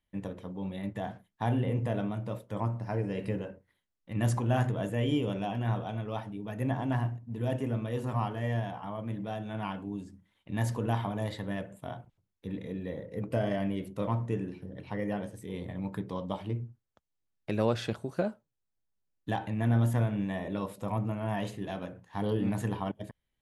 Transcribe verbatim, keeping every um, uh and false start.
انت بتحبهم يعني. انت هل انت لما انت افترضت حاجه زي كده الناس كلها هتبقى زيي، ولا انا هبقى انا لوحدي؟ وبعدين انا دلوقتي لما يظهر عليا عوامل بقى ان انا عجوز، الناس كلها حواليا شباب، ف ال ال انت يعني افترضت ال- الحاجه دي على اساس ايه يعني؟ ممكن توضح لي؟ اللي هو الشيخوخة. لا، ان انا مثلا لو افترضنا ان انا هعيش للابد، هل الناس اللي حواليا